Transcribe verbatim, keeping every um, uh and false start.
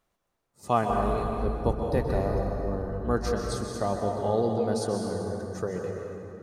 Finally, the Bokteca were merchants who traveled all of the Mesoamerica trading.